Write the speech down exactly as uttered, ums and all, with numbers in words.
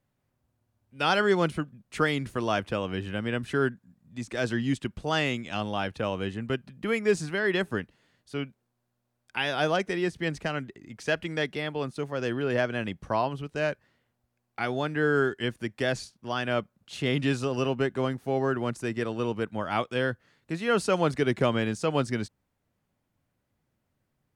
not everyone's for, trained for live television. I mean, I'm sure these guys are used to playing on live television, but doing this is very different. So I, I like that E S P N's kind of accepting that gamble, and so far they really haven't had any problems with that. I wonder if the guest lineup changes a little bit going forward once they get a little bit more out there, because you know someone's going to come in and someone's going to